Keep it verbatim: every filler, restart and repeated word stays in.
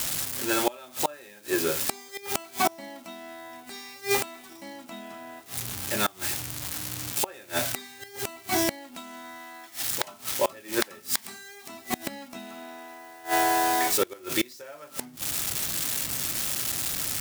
And then what I'm playing is a, and I'm playing that while, while hitting the bass. So go to the B seven.